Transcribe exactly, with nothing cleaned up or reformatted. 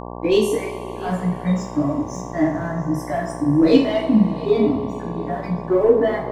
basic cosmic principles that I discussed way back in the beginning. So you gotta go back